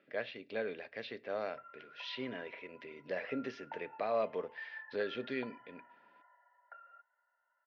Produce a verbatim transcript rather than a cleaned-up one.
calle, y claro, y la calle estaba, pero llena de gente. La gente se trepaba por. O sea, yo estoy en, en-